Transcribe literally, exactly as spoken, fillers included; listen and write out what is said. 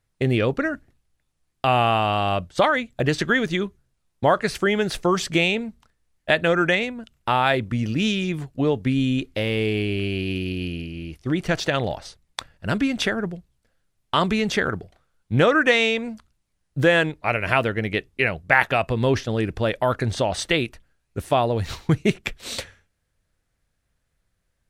in the opener? Uh, sorry, I disagree with you. Marcus Freeman's first game at Notre Dame, I believe, will be a three-touchdown loss. And I'm being charitable. I'm being charitable. Notre Dame, then, I don't know how they're going to get, you know, back up emotionally to play Arkansas State the following week.